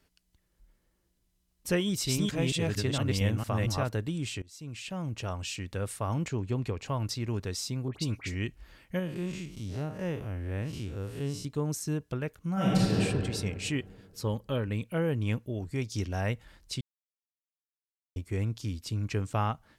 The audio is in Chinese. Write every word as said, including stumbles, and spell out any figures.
在疫情开始的前两年，房价的历史性上涨，使得房主拥有创纪录的新屋净值。然而，公司 Black Knight 的数据显示，从二零二二年五月以来，其美元已经蒸发，